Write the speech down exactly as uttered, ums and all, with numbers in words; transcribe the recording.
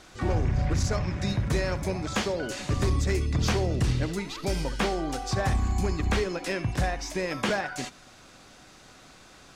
Flow with something deep down from the soul, and then take control and reach for my goal. Attack when you feel an impact, stand back and